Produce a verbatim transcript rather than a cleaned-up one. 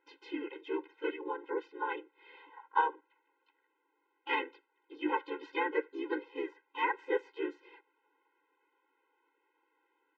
two, in Job thirty-one, verse nine. Um, and you have to understand that even his ancestors